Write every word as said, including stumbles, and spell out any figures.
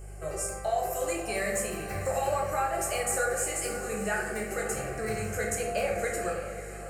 All fully guaranteed. For all our products and services, including document printing, three D printing, and printer